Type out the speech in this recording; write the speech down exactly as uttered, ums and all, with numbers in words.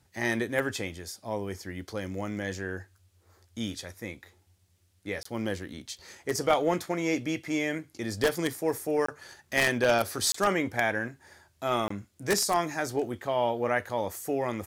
And it never changes all the way through. You play them one measure each, I think. Yes, one measure each. It's about one twenty-eight B P M. It is definitely four four. And uh, for strumming pattern, um, this song has what we call, what I call a four on the